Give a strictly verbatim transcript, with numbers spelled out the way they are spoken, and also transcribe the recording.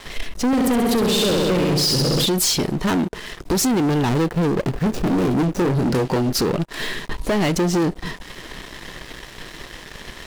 就是在做设备的时候之前，他们不是你们来就可以玩，他前面已经做很多工作了。再来就是